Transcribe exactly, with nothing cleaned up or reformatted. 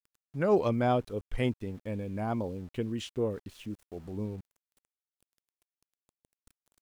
No amount of painting and enameling can restore its youthful bloom.